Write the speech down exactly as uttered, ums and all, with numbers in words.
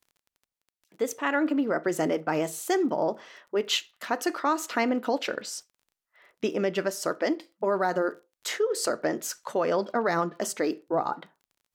This pattern can be represented by a symbol which cuts across time and cultures. The image of a serpent, or rather two serpents coiled around a straight rod.